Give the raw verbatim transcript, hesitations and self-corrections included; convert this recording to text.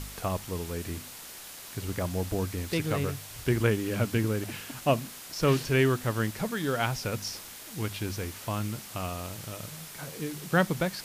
top little lady, because we got more board games big to cover. Lady. Big lady, yeah, big lady. Um, so today we're covering Cover Your Assets, which is a fun, uh, uh, Grandpa Beck's